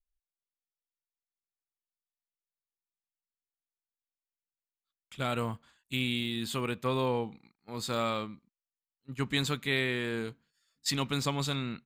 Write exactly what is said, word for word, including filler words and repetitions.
Claro, y sobre todo, o sea, yo pienso que si no pensamos en,